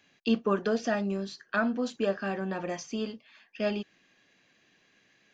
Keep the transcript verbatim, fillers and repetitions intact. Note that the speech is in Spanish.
Y por dos años ambos viajaron a Brasil realizando